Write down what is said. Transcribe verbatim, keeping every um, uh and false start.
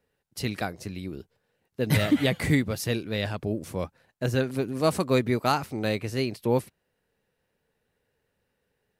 tilgang til livet. Den der, jeg køber selv, hvad jeg har brug for. Altså, hvorfor gå i biografen, når jeg kan se en stor...